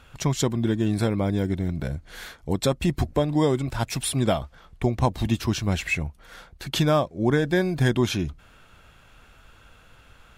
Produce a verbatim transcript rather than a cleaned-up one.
청취자분들에게 인사를 많이 하게 되는데 어차피 북반구가 요즘 다 춥습니다. 동파 부디 조심하십시오. 특히나 오래된 대도시